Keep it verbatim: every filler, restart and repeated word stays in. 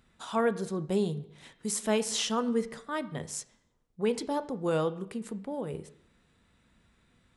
horrid little being, whose face shone with kindness, went about the world looking for boys.